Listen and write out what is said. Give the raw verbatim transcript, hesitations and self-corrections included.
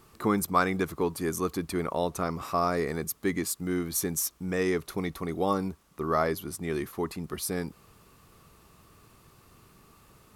Coin's mining difficulty has lifted to an all-time high in its biggest move since May of twenty twenty-one. The rise was nearly fourteen percent.